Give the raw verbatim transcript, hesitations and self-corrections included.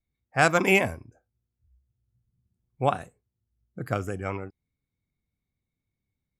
have an end. Why? Because they don't understand.